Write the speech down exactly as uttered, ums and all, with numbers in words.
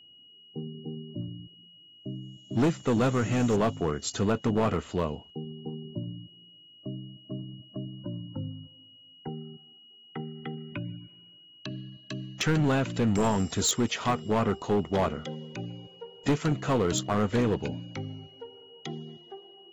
Lift the lever handle upwards to let the water flow. Turn left and wrong to switch hot water, cold water. Different colors are available.